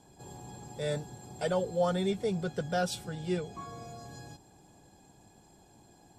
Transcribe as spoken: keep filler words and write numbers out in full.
And I don't want anything but the best for you.